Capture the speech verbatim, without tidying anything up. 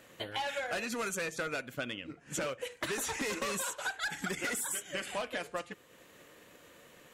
Ever. I just want to say I started out defending him. So this is this this podcast brought to you.